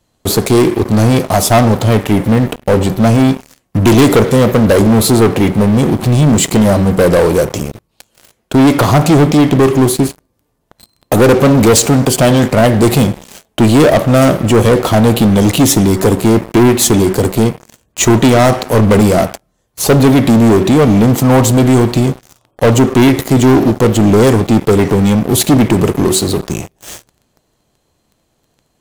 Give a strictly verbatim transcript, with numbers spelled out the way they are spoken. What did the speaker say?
हो सके उतना ही आसान होता है ट्रीटमेंट, और जितना ही डिले करते हैं अपन डायग्नोसिस और ट्रीटमेंट में उतनी ही मुश्किलें हमें पैदा हो जाती हैं। तो ये कहाँ की होती है ट्यूबरकुलोसिस? अगर अपन गैस्ट्रोइंटेस्टाइनल ट्रैक्ट देखें तो ये अपना जो है खाने की नलकी से लेकर के पेट से लेकर के छोटी आंत और बड़ी आंत सब जगह टीबी होती है, और लिम्फ नोड्स में भी होती है, और जो पेट के जो ऊपर जो लेयर होती है पेरिटोनियम उसकी भी ट्यूबरकुलोसिस होती है।